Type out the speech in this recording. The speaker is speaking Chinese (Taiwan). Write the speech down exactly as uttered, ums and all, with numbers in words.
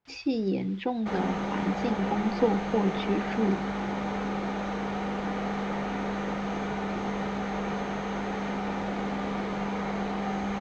气严重的环境工作或居住。